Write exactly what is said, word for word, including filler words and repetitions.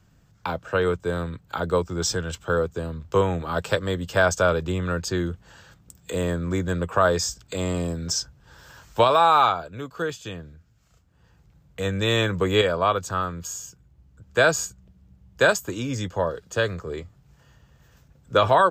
I pray with them. I go through the sinner's prayer with them. Boom. I can maybe cast out a demon or two and lead them to Christ. And voila, new Christian. And then, but yeah, a lot of times that's, that's the easy part, technically. The hard